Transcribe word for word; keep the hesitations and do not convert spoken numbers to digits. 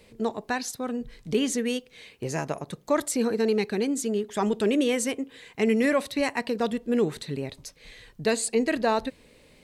nog geperst worden, deze week. Je zei dat als te kort zijn, ga je dat niet meer kunnen inzingen. Ik zou moeten er niet mee zitten. En een uur of twee heb ik dat uit mijn hoofd geleerd. Dus inderdaad...